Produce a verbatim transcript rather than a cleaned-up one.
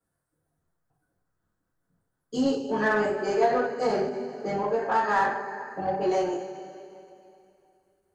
Y una vez llegue al hotel, tengo que pagar como que la